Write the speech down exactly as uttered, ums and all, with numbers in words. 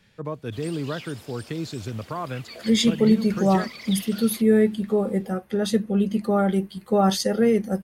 About the daily record for cases in the province. Krisi politikoa, instituzioekiko eta klase politikoarekiko haserre eta